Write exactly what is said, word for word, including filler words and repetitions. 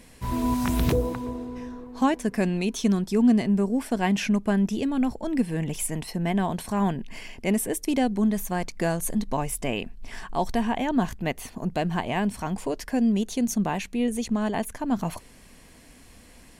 Heute können Mädchen und Jungen in Berufe reinschnuppern, die immer noch ungewöhnlich sind für Männer und Frauen. Denn es ist wieder bundesweit Girls and Boys Day. Auch der H R macht mit. Und beim H R in Frankfurt können Mädchen zum Beispiel sich mal als Kamerafrau